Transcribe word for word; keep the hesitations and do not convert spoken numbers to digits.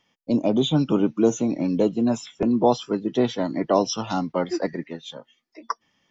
In addition to replacing indigenous fynbos vegetation, it also hampers agriculture.